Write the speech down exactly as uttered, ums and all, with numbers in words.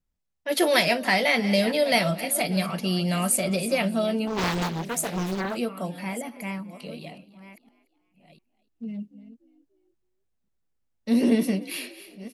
Nói chung là em thấy là nếu như làm ở khách sạn nhỏ thì nó sẽ dễ dàng hơn, nhưng mà làm ở khách sạn lớn nó yêu cầu khá là cao kiểu vậy. Ừ.